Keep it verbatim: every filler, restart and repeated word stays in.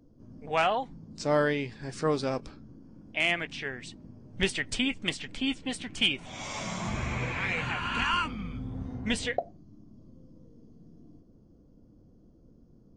Well? Sorry, I froze up. Amateurs. Mister Teeth, Mister Teeth, Mister Teeth. I have come! Mister